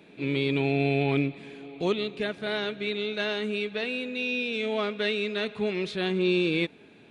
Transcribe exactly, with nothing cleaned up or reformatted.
يؤمنون قل كفى بالله بيني وبينكم شهيد